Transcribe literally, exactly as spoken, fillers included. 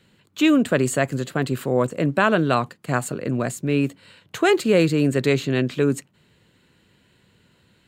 June twenty-second to twenty-fourth in Ballinlough Castle in Westmeath. twenty eighteen's edition includes